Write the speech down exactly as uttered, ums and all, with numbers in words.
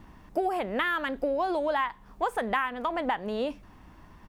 กูเห็นหน้ามันกูก็รู้แล้วว่าสันดานมันต้องเป็นแบบนี้